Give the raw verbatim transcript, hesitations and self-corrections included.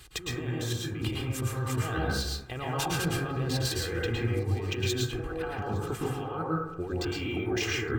Tools became for friends, and often unnecessary to do voyages to Apple for flour or tea or sugar.